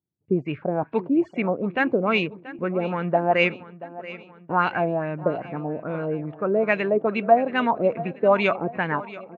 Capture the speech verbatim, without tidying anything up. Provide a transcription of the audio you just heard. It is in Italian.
Sì, sì, fra pochissimo. Intanto noi vogliamo andare a eh, Bergamo. Eh, il collega dell'Eco di Bergamo è Vittorio Attanasio.